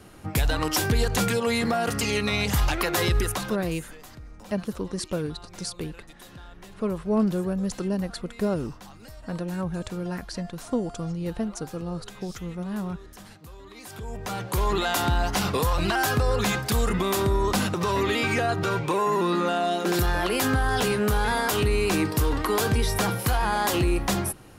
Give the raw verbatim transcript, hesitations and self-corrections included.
Brave, and little disposed to speak, full of wonder when Mister Lennox would go, and allow her to relax into thought on the events of the last quarter of an hour.